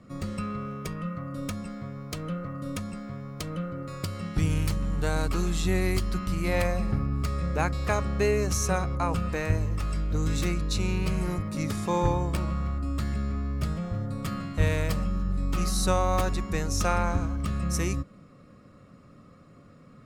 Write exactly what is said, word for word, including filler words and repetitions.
Linda do jeito que é, da cabeça ao pé, do jeitinho que for. É, e só de pensar, sei